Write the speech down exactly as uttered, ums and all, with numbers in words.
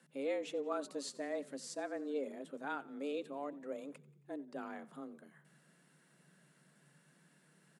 Here she was to stay for seven years without meat or drink and die of hunger.